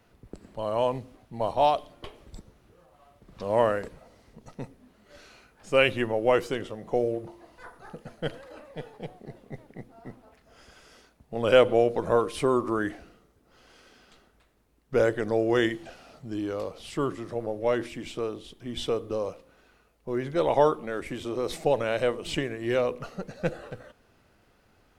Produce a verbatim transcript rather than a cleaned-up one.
Am I on? Am I hot? All right. Thank you. My wife thinks I'm cold. When I had my open heart surgery back in oh eight, the uh, surgeon told my wife, she says, he said, uh, well, he's got a heart in there. She says, that's funny, I haven't seen it yet.